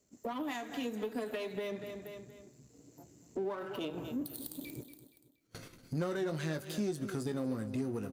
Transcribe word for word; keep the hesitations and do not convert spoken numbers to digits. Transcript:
don't have kids because they've been working. No, they don't have kids because they don't want to deal with a